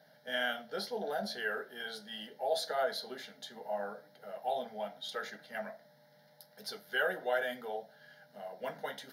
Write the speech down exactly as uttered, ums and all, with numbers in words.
And this little lens here is the all-sky solution to our uh, all-in-one Starship camera. It's a very wide-angle uh, one point two